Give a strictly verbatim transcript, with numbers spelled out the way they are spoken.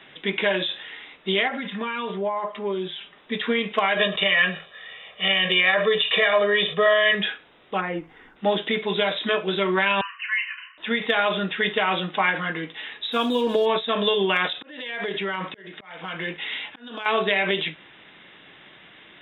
because the average miles walked was between five and ten, and the average calories burned by most people's estimate was around three thousand, three thousand five hundred. Some a little more, some a little less, but it averaged around thirty-five hundred, and the miles average